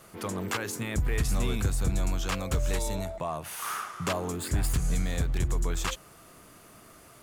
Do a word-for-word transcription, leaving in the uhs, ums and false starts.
Тоном краснее пресни. Новый косой, в нем уже много плесени. Пав, балую с листьев. Имею три побольше.